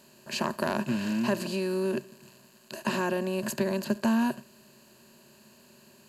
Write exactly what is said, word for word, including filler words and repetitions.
chakra. Mm-hmm. Have you had any experience with that?